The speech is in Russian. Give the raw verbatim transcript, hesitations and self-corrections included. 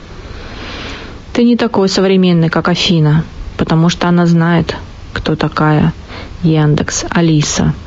Ты не такой современный, как Афина, потому что она знает, кто такая Яндекс Алиса.